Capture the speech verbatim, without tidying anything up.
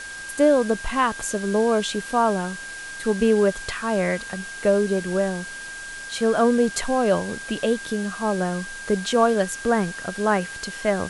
Still the paths of lore she follow, 'twill be with tired and goaded will. She'll only toil, the aching hollow, the joyless blank of life to fill.